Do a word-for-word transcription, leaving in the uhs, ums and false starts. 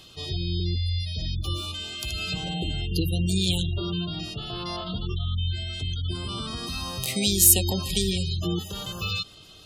devenir, puis s'accomplir.